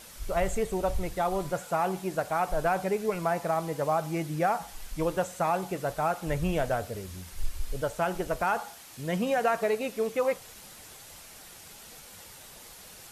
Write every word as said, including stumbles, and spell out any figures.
तो ऐसी सूरत में क्या वो दस साल की ज़कात अदा करेगी? उलमाए किराम ने जवाब ये दिया कि वो दस साल की ज़कात नहीं अदा करेगी। तो दस साल की ज़कात नहीं अदा करेगी क्योंकि वो एक